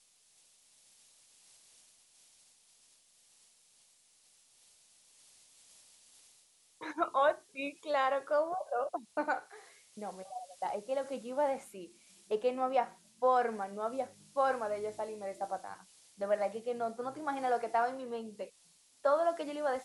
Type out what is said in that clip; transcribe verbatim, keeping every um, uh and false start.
Oh, sí, claro, ¿cómo no? No, mira, la verdad, es que lo que yo iba a decir es que no había forma, no había forma de yo salirme de esa patada. De verdad, que, que no, tú no te imaginas lo que estaba en mi mente. Todo lo que yo le iba a decir.